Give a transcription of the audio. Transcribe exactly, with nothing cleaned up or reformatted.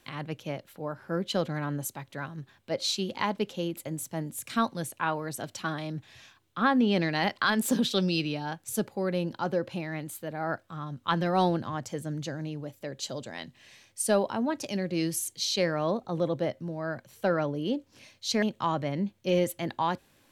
advocate for her children on the spectrum, but she advocates and spends countless hours of time on the internet, on social media, supporting other parents that are um, on their own autism journey with their children. So I want to introduce Cheryl a little bit more thoroughly. Cheryl Aubin is an autism